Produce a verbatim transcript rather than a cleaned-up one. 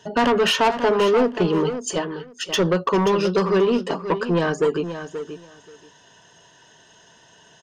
Тепер Вишата молитиметься, щоби кому ж до голіта по князеві.